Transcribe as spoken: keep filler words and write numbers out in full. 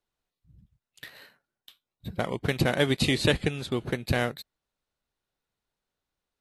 So that will print out every two seconds. We'll print out